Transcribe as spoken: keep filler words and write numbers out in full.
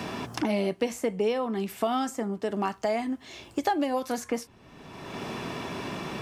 é, percebeu na infância, no útero materno, e também outras questões.